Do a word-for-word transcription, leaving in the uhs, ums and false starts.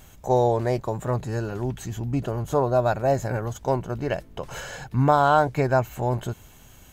nei confronti della Luzzi, subito non solo da Varese nello scontro diretto, ma anche da Alfonso